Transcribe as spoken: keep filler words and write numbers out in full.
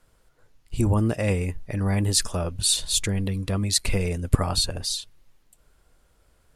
He won the A and ran his clubs, stranding Dummies K in the process.